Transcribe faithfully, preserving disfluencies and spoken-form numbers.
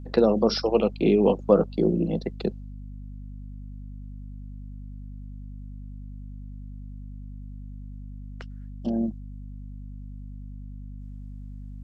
كده اخبار شغلك ايه واخبارك ايه ودنيتك كده؟ مم.